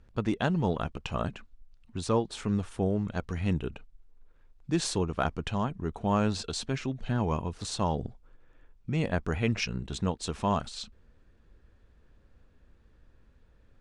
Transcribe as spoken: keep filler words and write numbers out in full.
but the animal appetite results from the form apprehended. This sort of appetite requires a special power of the soul. Mere apprehension does not suffice.